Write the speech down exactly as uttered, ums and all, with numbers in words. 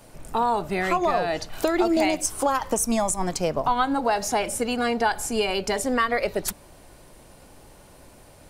Oh, very Hello. good. thirty okay. minutes flat, this meal is on the table. On the website, cityline dot c a. Doesn't matter if it's